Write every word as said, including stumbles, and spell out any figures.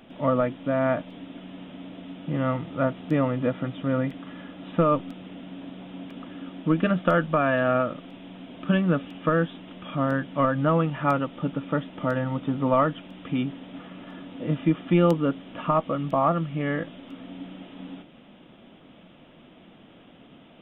or like that. You know, that's the only difference really. So we're going to start by uh, putting the first part, or knowing how to put the first part in, which is the large piece. If you feel the top and bottom here,